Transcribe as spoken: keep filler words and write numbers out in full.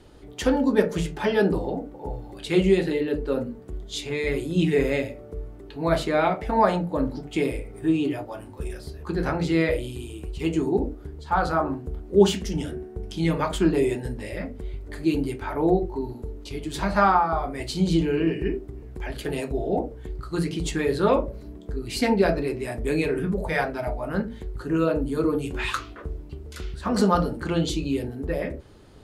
천구백구십팔 년도 제주에서 열렸던 제이 회 동아시아 평화인권 국제회의라고 하는 거였어요. 그때 당시에 이 제주 사 삼 오십 주년 기념 학술대회였는데, 그게 이제 바로 그 제주 사 삼의 진실을 밝혀내고 그것에 기초해서 그 희생자들에 대한 명예를 회복해야 한다라고 하는 그런 여론이 막 상승하던 그런 시기였는데,